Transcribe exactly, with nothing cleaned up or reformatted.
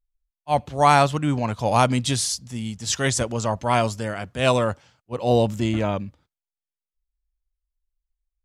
our Bryles, what do we want to call it? I mean, just the disgrace that was our Bryles there at Baylor with all of the um,